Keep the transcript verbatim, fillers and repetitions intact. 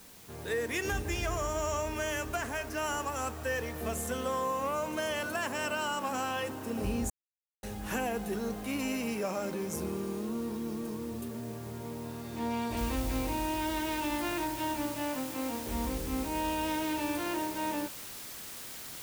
तेरी नदियों में बह जावा, तेरी फसलों में लहरावा, इतनी है दिल की आरज़ू।